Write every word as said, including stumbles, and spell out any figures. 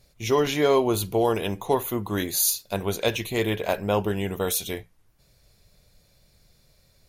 Georgiou was born in Corfu, Greece, and was educated at Melbourne University.